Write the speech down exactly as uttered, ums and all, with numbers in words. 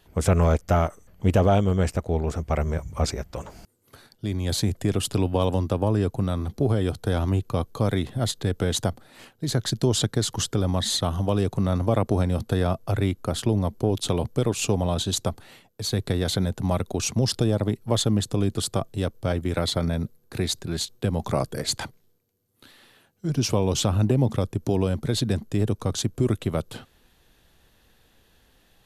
Voi sanoa, että mitä vähemmän meistä kuuluu, sen paremmin asiat on. Linjasi tiedusteluvalvontavaliokunnan puheenjohtaja Mika Kari S D P:stä. Lisäksi tuossa keskustelemassa valiokunnan varapuheenjohtaja Riikka Slunga-Poutsalo perussuomalaisista sekä jäsenet Markus Mustajärvi vasemmistoliitosta ja Päivi Räsänen kristillisdemokraateista. Yhdysvalloissa demokraattipuolueen presidenttiehdokkaaksi pyrkivät